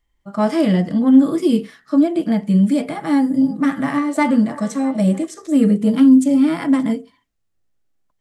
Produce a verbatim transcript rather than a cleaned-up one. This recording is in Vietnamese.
Có thể là ngôn ngữ thì không nhất định là tiếng Việt á, à, bạn đã gia đình đã có cho bé tiếp xúc gì với tiếng Anh chưa hả bạn ấy?